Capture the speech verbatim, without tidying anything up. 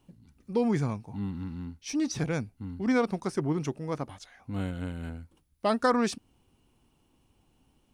너무 이상한 거. 음, 음, 음. 슈니첼은 음. 우리나라 돈가스의 모든 조건과 다 맞아요. 네, 네, 네. 빵가루를